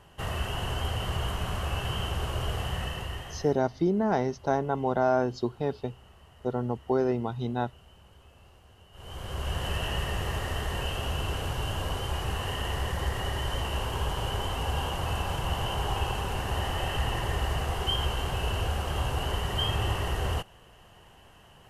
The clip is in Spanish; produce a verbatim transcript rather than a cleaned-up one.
Serafina está enamorada de su jefe, pero no puede imaginar.